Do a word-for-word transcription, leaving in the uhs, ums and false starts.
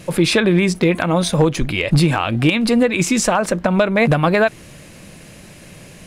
Official release date announce हो चुकी है। जी हाँ, गेम चेंजर इसी साल सितंबर में धमाकेदार